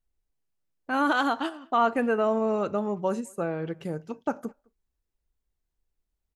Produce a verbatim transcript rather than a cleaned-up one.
아, 아, 근데 너무, 너무 멋있어요. 이렇게 뚝딱뚝.